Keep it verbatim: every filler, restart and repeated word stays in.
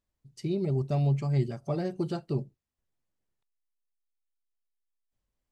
Sí, me gustan mucho ellas. ¿Cuáles escuchas tú?